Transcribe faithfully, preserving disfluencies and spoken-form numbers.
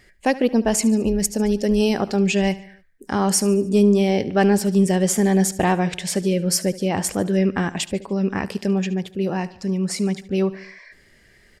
Fakt pri tom pasívnom investovaní to nie je o tom, že som denne dvanásť hodín zavesená na správach, čo sa deje vo svete a sledujem a, a špekulujem a aký to môže mať vplyv a aký to nemusí mať vplyv.